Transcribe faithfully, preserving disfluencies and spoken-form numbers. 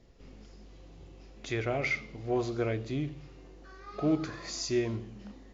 тираж возгради cut семь